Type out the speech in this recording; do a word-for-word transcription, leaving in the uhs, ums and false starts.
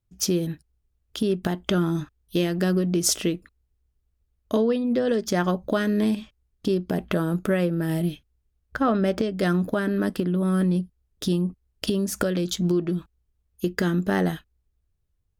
Cen ki i Patongo i Agago District. Owiny Dolo ochako kwanne ki i Patongo Primary ka omete i gang kwan ma kilwongo ni King, King's College Budu i Kampala.